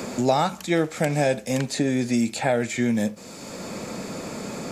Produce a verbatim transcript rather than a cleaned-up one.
locked your printhead into the carriage unit.